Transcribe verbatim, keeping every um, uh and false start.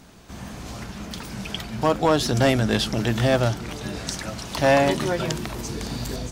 What was the name of this one? Did it have a tag?